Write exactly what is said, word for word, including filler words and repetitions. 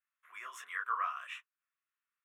Wheels in your garage.